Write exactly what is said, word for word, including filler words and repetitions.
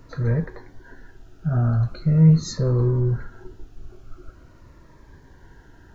correct. Uh, okay, so